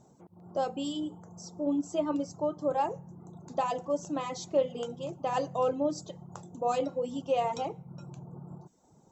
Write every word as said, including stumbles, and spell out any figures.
तो अभी स्पून से हम इसको थोड़ा दाल को स्मैश कर लेंगे। दाल ऑलमोस्ट बॉईल हो ही गया है।